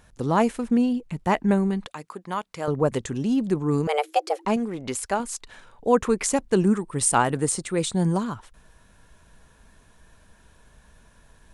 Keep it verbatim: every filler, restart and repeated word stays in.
The life of me, at that moment, I could not tell whether to leave the room in a fit of angry disgust or to accept the ludicrous side of the situation and laugh.